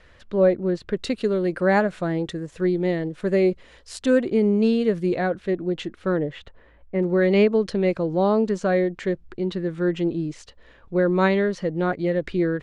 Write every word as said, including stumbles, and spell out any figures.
exploit was particularly gratifying to the three men, for they stood in need of the outfit which it furnished, and were enabled to make a long-desired trip into the Virgin East, where miners had not yet appeared